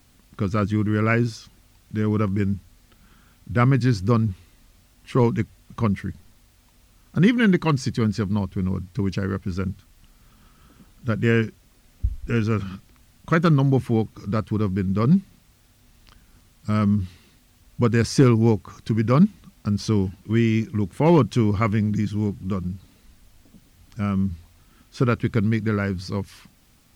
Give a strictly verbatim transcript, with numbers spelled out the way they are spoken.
because as you would realize, there would have been damages done throughout the country, and even in the constituency of North Windward, to which I represent, that there there's a quite a number of work that would have been done, um, but there's still work to be done, and so we look forward to having this work done, um, so that we can make the lives of